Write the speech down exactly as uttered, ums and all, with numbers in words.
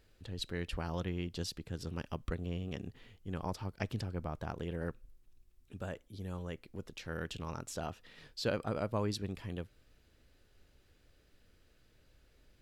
anti-spirituality just because of my upbringing, and you know I'll talk I can talk about that later, but you know like with the church and all that stuff. So I've, I've always been kind of